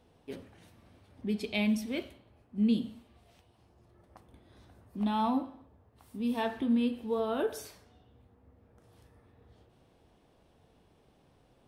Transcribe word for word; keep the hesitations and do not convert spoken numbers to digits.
which ends with ni. Now we have to make words